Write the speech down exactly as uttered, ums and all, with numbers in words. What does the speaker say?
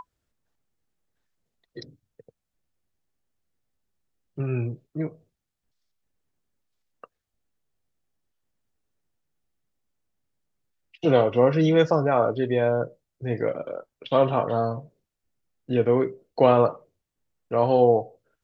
嗯，因为是的，主要是因为放假了，这边那个商场啊也都关了，然后